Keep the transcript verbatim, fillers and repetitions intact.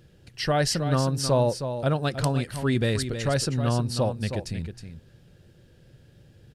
Try some try non-salt. Some non-salt. I don't like I calling don't like it freebase, but try but some non-salt, non-salt nicotine. nicotine.